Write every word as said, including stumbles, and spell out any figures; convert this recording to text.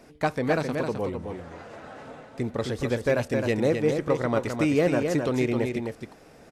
Κάθε μέρα σε αυτόν τον πόλεμο. πόλεμο. Την προσεχή Δευτέρα στην Γενέβη έχει προγραμματιστεί η έναρξη των ειρηνευτικών